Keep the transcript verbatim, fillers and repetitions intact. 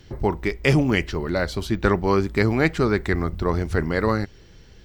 porque es un hecho, ¿verdad? Eso sí te lo puedo decir, que es un hecho de que nuestros enfermeros